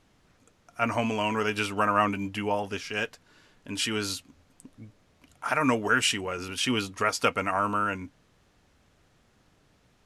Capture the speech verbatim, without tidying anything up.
on Home Alone where they just run around and do all this shit. And she was, I don't know where she was, but she was dressed up in armor and